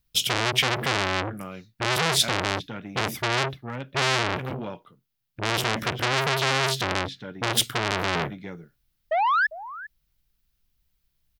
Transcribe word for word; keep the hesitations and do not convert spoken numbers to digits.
Starting chapter nine, study, study, a threat, threat, and a welcome. As we prepare for today's study, study, let's pray together.